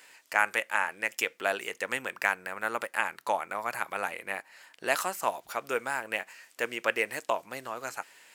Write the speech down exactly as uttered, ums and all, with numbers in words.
การไปอ่านเนี่ยเก็บรายละเอียดจะไม่เหมือนกันนะเพราะนั้นเราไปอ่านก่อนนะว่าเขาถามอะไรเนี่ยและข้อสอบครับโดยมากเนี่ยจะมีประเด็นให้ตอบไม่น้อยกว่า